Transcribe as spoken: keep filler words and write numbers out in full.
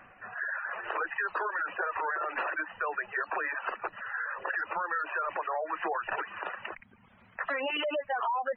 Let's get a perimeter set up around this building here, please. Let's get a perimeter set up under all the doors, please. Are you going to get all the